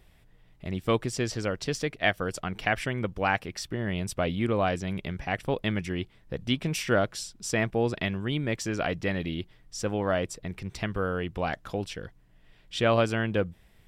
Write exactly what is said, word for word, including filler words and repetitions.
And he focuses his artistic efforts on capturing the Black experience by utilizing impactful imagery that deconstructs, samples, and remixes identity, civil rights, and contemporary Black culture. Shell has earned a